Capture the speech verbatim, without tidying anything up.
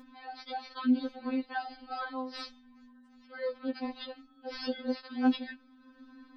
Access under forty thousand models. For your protection, a service connection.